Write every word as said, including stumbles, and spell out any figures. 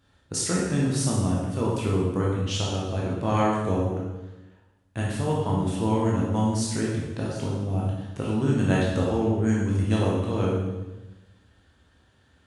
A straight beam of sunlight fell through a broken shutter like a bar of gold, and fell upon the floor in a long streak of dazzling light that illuminated the whole room with a yellow glow.